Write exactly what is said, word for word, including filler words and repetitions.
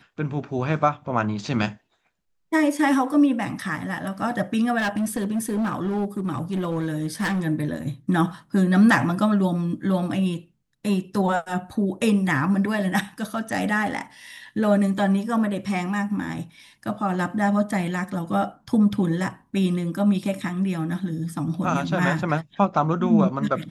เป็นภูๆให้ปะประมาณนี้ใช่ไหมใช่ใช่เขาก็มีแบ่งขายแหละแล้วก็แต่ปิ้งก็เวลาปิ้งซื้อปิ้งซื้อเหมาลูกคือเหมากิโลเลยช่างเงินไปเลยเนาะคือน้ำหนักมันก็รวมรวมไอ้ไอ้ตัวภูเอ็นหนามมันด้วยเลยนะก็เข้าใจได้แหละโลนึงตอนนี้ก็ไม่ได้แพงมากมายก็พอรับได้เพราะใจรักเราก็ทุ่มทุนละปีหนึ่งก็มีแค่ครั้งเดียวนะหรือสองหนอ่าอย่างมากใช่ไหมใช่ไหมพอตามฤดูอืม อ่ะมันแบบ